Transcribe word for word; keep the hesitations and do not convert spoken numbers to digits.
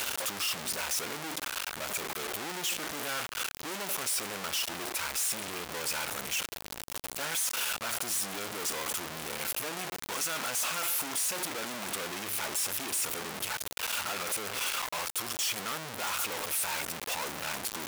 تو شانزده ساله بود و طبق قولش به پدر بلافاصله مشغول تحصیل بازرگانی شد. درس وقت زیادی از آرتور می‌گرفت ولی بازم از هر فرصتی برای مطالعه فلسفی استفاده می‌کرد. البته آرتور چنان به اخلاق فردی پایبند بود